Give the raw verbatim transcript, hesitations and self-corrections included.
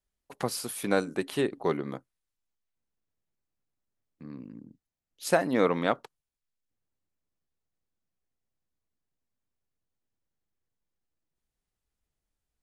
Kupası finaldeki golü mü? Hmm. Sen yorum yap.